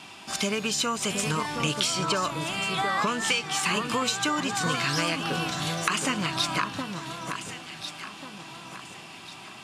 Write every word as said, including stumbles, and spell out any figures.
テレビ小説の歴史上今世紀最高視聴率に輝く朝が来た。